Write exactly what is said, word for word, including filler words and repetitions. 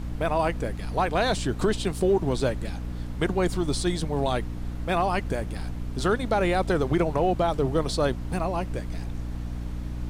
man, I like that guy. Like last year, Christian Ford was that guy. Midway through the season, we're like, man, I like that guy. Is there anybody out there that we don't know about that we're going to say, man, I like that guy?